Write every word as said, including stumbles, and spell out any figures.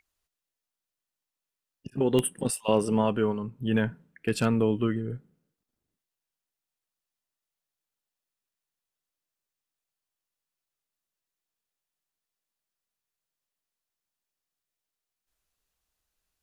Bir de oda tutması lazım abi onun yine. Geçen de olduğu gibi.